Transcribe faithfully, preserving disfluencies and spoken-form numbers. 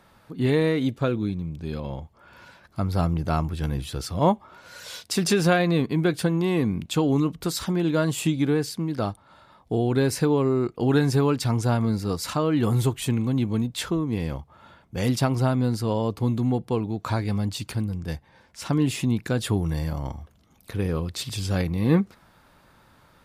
예, 이팔구이 님도요. 감사합니다. 안부 전해주셔서. 칠칠사이 님, 임백천님, 저 오늘부터 삼 일간 쉬기로 했습니다. 오래 세월, 오랜 세월 장사하면서 사흘 연속 쉬는 건 이번이 처음이에요. 매일 장사하면서 돈도 못 벌고 가게만 지켰는데 삼 일 쉬니까 좋으네요. 그래요, 칠칠사이 님.